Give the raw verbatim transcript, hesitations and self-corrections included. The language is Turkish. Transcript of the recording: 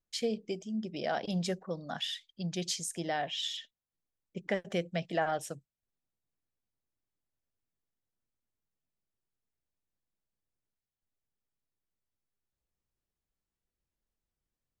Şey dediğin gibi ya ince konular, ince çizgiler dikkat etmek lazım.